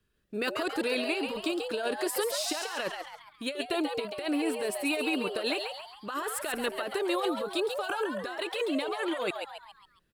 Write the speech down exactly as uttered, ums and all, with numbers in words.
مےٚ کھوٚت railway booking clerk سنٛد شرارت ییٚلہ تٔمۍ ٹکٹن ہنٛز دستیٲبی متعلق بحث کرنہٕ پتہٕ میون بکنگ فارم دارِ كِنۍ نیبر لوے۔